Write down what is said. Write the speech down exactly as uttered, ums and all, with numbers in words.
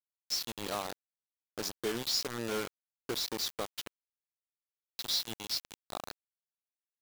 C D R has a very similar crystal structure to C D C five.